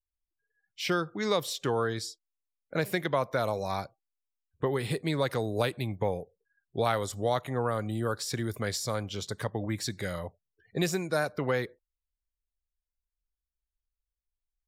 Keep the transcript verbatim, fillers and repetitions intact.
Sure, we love stories, and I think about that a lot. But what hit me like a lightning bolt while I was walking around New York City with my son just a couple weeks ago, and isn't that the way